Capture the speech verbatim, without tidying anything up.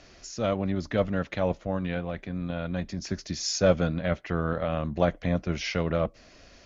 uh, when he was governor of California, like in uh, nineteen sixty-seven, after um, Black Panthers showed up